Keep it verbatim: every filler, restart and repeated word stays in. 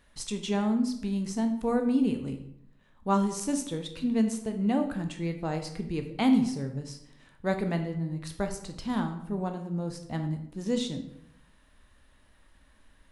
Mister Jones being sent for immediately, while his sisters, convinced that no country advice could be of any service, recommended an express to town for one of the most eminent physicians.